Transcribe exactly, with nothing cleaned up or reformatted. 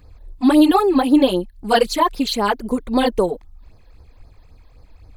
महिनोन्महिने वरच्या खिशात घुटमळतो.